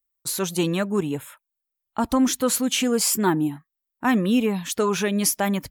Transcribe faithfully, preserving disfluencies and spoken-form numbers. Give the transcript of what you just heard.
Рассуждение Гурьев. О том, что случилось с нами. О мире, что уже не станет